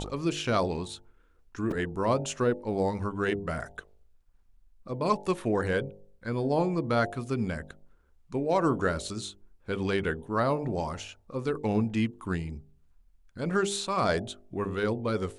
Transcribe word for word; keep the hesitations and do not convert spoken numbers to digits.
of the shallows drew a broad stripe along her great back. About the forehead and along the back of the neck, the water grasses had laid a ground wash of their own deep green, and her sides were veiled by the